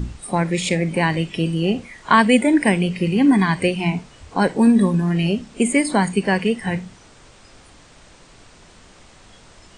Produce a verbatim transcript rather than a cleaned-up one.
Ford विश्वविद्यालय के लिए आवेदन करने के लिए मनाते हैं और उन दोनों ने इसे स्वास्तिका के घर